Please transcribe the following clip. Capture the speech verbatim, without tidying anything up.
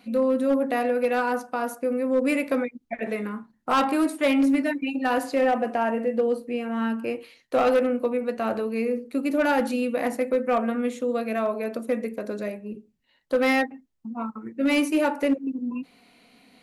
दो जो होटल वगैरह आसपास के होंगे वो भी रिकमेंड कर देना। आपके कुछ फ्रेंड्स भी तो नहीं, लास्ट ईयर आप बता रहे थे दोस्त भी हैं वहाँ के, तो अगर उनको भी बता दोगे, क्योंकि थोड़ा अजीब ऐसे कोई प्रॉब्लम इशू वगैरह हो गया तो फिर दिक्कत हो जाएगी। तो मैं, हाँ तो मैं इसी हफ्ते निकलूंगी।